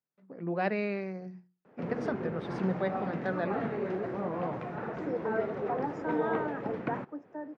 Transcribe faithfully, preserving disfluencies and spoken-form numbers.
lugares interesantes. No sé si me puedes comentar de algo. Sí, en la zona, el casco histórico